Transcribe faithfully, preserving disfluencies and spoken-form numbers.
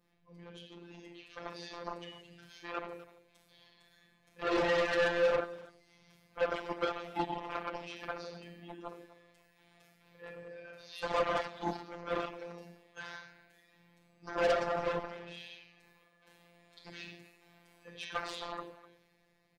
Meu estudo que faleceu na última quinta-feira. É, praticamente uma geração de vida. É, se chamava Arthur também, então não era nada, mas enfim, é descansando.